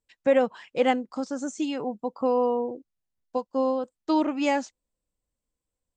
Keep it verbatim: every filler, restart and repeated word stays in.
pero eran cosas así un poco, poco turbias